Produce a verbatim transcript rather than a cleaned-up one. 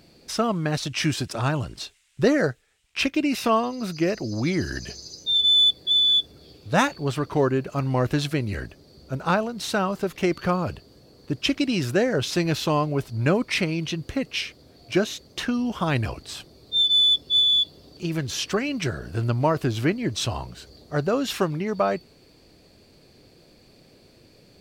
some Massachusetts islands. There, chickadee songs get weird. That was recorded on Martha's Vineyard, an island south of Cape Cod. The chickadees there sing a song with no change in pitch, just two high notes. Even stranger than the Martha's Vineyard songs are those from nearby